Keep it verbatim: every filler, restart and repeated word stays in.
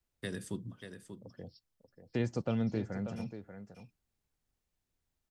que de fútbol, que de fútbol. Ok, ok. Sí, es totalmente Sí, es diferente, ¿no? totalmente diferente, ¿no?